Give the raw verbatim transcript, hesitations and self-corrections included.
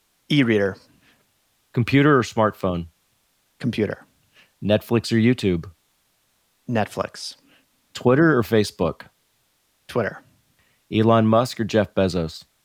E-reader. Computer or smartphone? Computer. Netflix or YouTube? Netflix. Twitter or Facebook? Twitter. Elon Musk or Jeff Bezos?